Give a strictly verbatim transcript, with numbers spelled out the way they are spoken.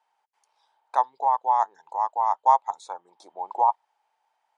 金瓜瓜，銀瓜瓜，瓜棚上面結滿瓜